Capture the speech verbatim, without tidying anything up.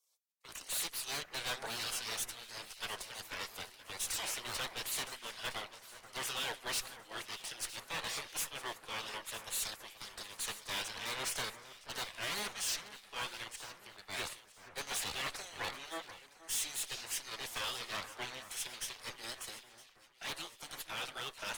I don't think it's as relevant